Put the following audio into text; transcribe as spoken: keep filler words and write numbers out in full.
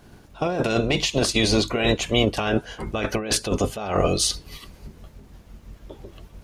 However, Michnus uses Greenwich Mean Time like the rest of the Faroes.